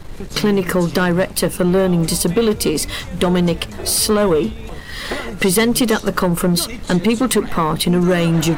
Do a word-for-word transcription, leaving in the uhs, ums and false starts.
Clinical Director for Learning Disabilities, Dominic Slowey, presented at the conference, and people took part in a range of